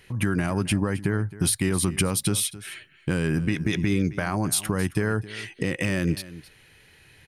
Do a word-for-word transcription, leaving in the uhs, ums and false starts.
your analogy right there, the scales of justice uh, be, be, being balanced right there. And